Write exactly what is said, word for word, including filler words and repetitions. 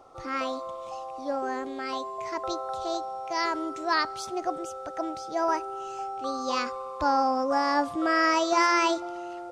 Pie. You're my cupcake, gumdrop, snickums, pickums. You're the apple of my eye.